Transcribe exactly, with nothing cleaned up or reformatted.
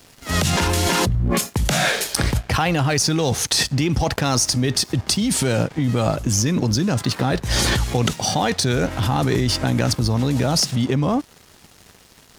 Keine heiße Luft, dem Podcast mit Tiefe über Sinn und Sinnhaftigkeit. Und heute habe ich einen ganz besonderen Gast, wie immer.